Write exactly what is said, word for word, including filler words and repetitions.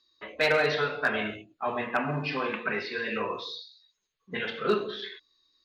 pero eso también aumenta mucho el precio de los, de los productos.